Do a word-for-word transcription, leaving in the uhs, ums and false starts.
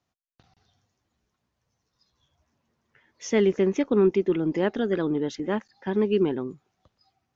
Se licenció con un título en teatro de la Universidad Carnegie Mellon.